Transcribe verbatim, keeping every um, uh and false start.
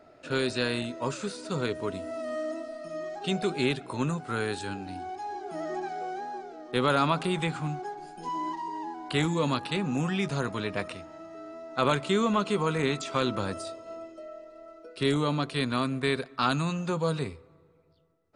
হয়ে যাই, অসুস্থ হয়ে পড়ি, কিন্তু এর কোনো প্রয়োজন নেই। এবার আমাকেই দেখুন, কেউ আমাকে মুরলীধর বলে ডাকে, আবার কেউ আমাকে বলে ছলবাজ, কেউ আমাকে নন্দের আনন্দ বলে,